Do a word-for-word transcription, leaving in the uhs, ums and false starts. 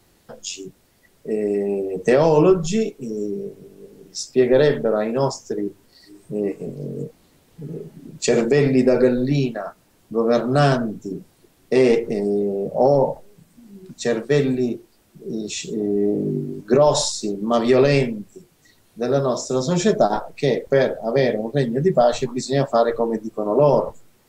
eh, teologi eh, spiegherebbero ai nostri eh, eh, cervelli da gallina, governanti e, eh, o cervelli eh, grossi ma violenti della nostra società, che per avere un regno di pace bisogna fare come dicono loro.